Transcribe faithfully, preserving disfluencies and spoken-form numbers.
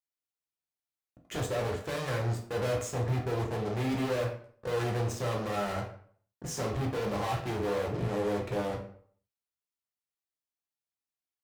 just other fans, but that's some people within the media, or even some uh, some people in the hockey world, you know, like uh,